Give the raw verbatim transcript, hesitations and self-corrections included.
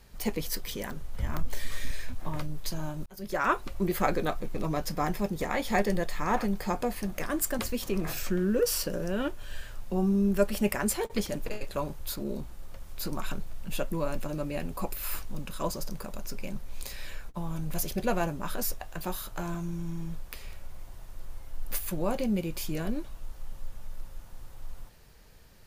Teppich zu kehren. Ja. Und ähm, also ja, um die Frage noch, noch mal zu beantworten, ja, ich halte in der Tat den Körper für einen ganz, ganz wichtigen Schlüssel, um wirklich eine ganzheitliche Entwicklung zu, zu machen, anstatt nur einfach immer mehr in den Kopf und raus aus dem Körper zu gehen. Und was ich mittlerweile mache, ist einfach ähm, vor dem Meditieren